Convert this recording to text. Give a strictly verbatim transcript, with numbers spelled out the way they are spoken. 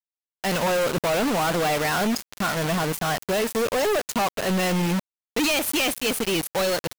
and oil at the bottom or other way around. Can't remember how the science works. Is it oil at the top and then... Yes, yes, yes, it is. Oil at the